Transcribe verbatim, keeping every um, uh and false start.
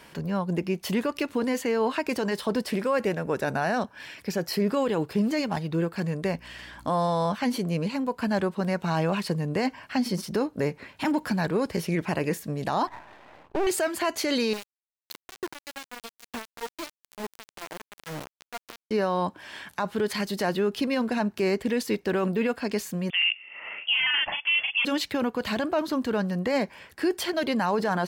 근데 그 즐겁게 보내세요 하기 전에 저도 즐거워야 되는 거잖아요. 그래서 즐거우려고 굉장히 많이 노력하는데 어, 한신 님이 행복한 하루 보내봐요 하셨는데 한신 씨도 네, 행복한 하루 되시길 바라겠습니다. 일삼사칠이 앞으로 자주자주 김희영과 함께 들을 수 있도록 노력하겠습니다. 시켜놓고 다른 방송 들었는데 그 채널이 나오지 않아서